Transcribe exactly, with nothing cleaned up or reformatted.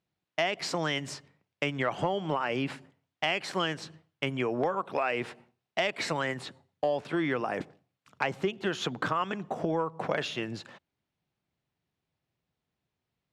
excellence in your home life, excellence in your work life, excellence all through your life. I think there's some common core questions